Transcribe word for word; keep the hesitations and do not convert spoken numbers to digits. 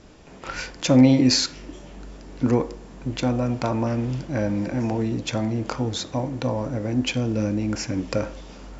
Changi East Road, Jalan Taman and M O E Changi Coast Outdoor Adventure Learning Centre